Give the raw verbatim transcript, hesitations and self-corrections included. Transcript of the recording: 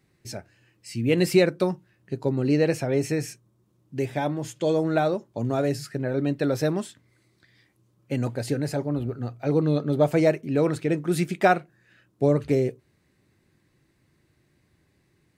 Si bien es cierto que como líderes a veces dejamos todo a un lado, o no a veces, generalmente lo hacemos, en ocasiones algo nos, no, algo no, nos va a fallar y luego nos quieren crucificar porque